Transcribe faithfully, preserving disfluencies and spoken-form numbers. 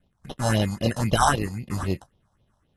Um, en, en daarin is het